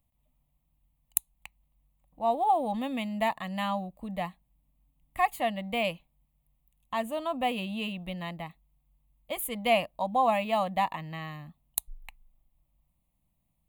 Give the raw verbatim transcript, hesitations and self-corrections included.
wɔwoo wo memenda anaa wo kuda. Ka kyerɛ no dɛ, adze no bɛyɛ yie bi nada. Esi dɛ ɔbɔware yɛ ɔda anaa.